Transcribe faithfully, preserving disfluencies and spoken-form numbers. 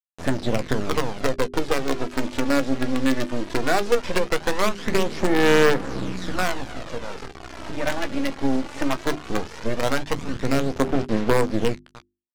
Calculatorul. Dacă tu vezi că funcționează, de numere funcționează, și dacă te luăm și semnalul nu funcționează. Era mai bine cu semafor plus. Dar ce funcționează totul din două direct